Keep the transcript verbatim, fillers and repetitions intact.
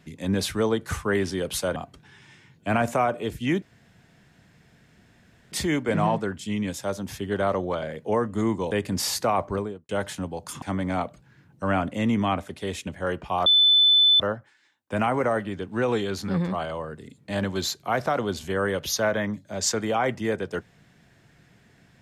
in this really crazy, upsetting up. And I thought, if YouTube and mm-hmm. all their genius hasn't figured out a way, or Google, they can stop really objectionable coming up around any modification of Harry Potter, then I would argue that really isn't mm-hmm. a priority. And it was, I thought it was very upsetting. Uh, so the idea that they're